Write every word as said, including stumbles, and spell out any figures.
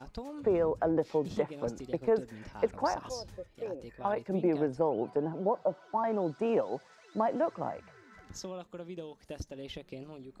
feel a little different because it's quite hard to think how it can be resolved and what a final deal might look like. Szóval akkor a videók teszteléseként mondjuk